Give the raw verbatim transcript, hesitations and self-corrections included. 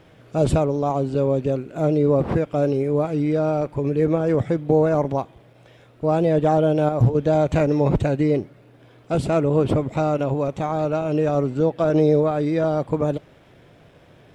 أسأل الله عز وجل أن يوفقني وإياكم لما يحب ويرضى، وأن يجعلنا هداة مهتدين. أسأله سبحانه وتعالى أن يرزقني وإياكم